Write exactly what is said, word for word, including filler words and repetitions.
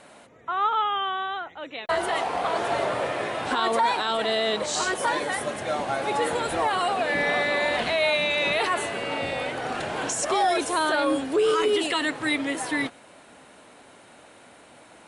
Oh, okay. Power outage. Let's go. We just lost power. Hey. Scary time. So weak. I just got a free mystery.